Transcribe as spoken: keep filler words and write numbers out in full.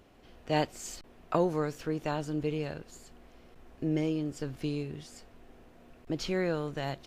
That's over three thousand videos, millions of views, material that